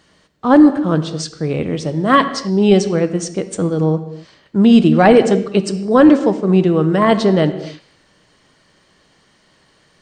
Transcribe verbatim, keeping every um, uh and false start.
unconscious creators. And that, to me, is where this gets a little meaty, right? It's a, it's wonderful for me to imagine and